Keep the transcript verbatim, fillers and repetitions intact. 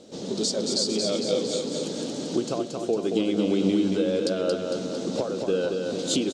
We'll just have to see how it goes. We talked before the game, and we knew that uh, part of the key to